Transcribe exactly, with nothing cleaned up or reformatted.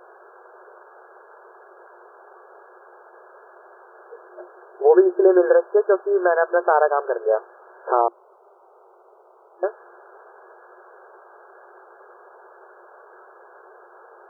वो भी इसलिए मिल रखी है क्योंकि मैंने अपना सारा काम कर लिया। हाँ